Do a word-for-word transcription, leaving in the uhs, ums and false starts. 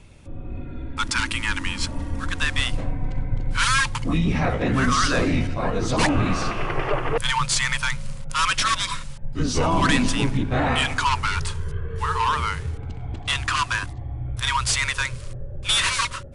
Attacking enemies. Where could they be? Help! We have been enslaved by the zombies. Anyone see anything? I'm in trouble. The zombies will be back. In combat. Where are they? In combat. Anyone see anything? Need help?